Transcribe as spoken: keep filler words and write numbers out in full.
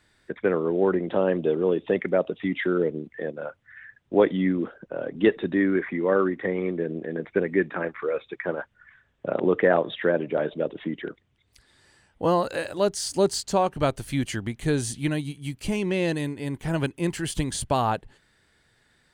it's been a rewarding time to really think about the future and, and uh, what you uh, get to do if you are retained. And, and it's been a good time for us to kind of uh, look out and strategize about the future. Well, uh, let's let's talk about the future, because, you know, you, you came in, in in kind of an interesting spot.